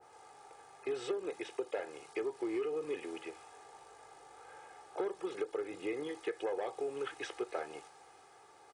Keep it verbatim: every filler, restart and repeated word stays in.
Из зоны испытаний эвакуированы люди. Корпус для проведения тепловакуумных испытаний.